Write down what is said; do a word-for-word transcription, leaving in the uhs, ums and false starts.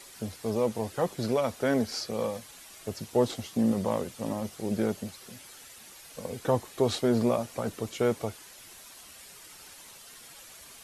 Isto zapravo, kako izgleda tenis kad se počneš njime baviti onako u djetinjstvu? Kako to sve izgleda, taj početak?